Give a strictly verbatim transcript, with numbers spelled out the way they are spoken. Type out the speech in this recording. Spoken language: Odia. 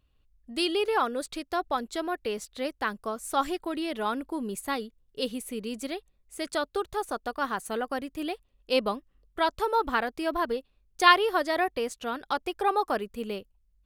ଦିଲ୍ଲୀରେ ଅନୁଷ୍ଠିତ ପଞ୍ଚମ ଟେଷ୍ଟରେ ତାଙ୍କ ଶହେ କୋଡ଼ିଏ ରନ୍‌କୁ ମିଶାଇ ଏହି ସିରିଜ୍‌ରେ ସେ ଚତୁର୍ଥ ଶତକ ହାସଲ କରିଥିଲେ ଏବଂ ପ୍ରଥମ ଭାରତୀୟ ଭାବେ ଚାରି ହଜାର ଟେଷ୍ଟ ରନ୍ ଅତିକ୍ରମ କରିଥିଲେ ।